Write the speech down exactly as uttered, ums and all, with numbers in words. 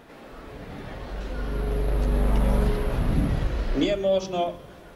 Nie možno